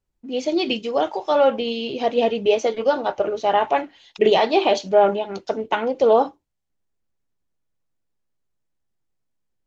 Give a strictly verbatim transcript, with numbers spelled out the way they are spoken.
Biasanya dijual kok kalau di hari-hari biasa juga nggak perlu sarapan. Beli aja hash brown yang kentang itu loh.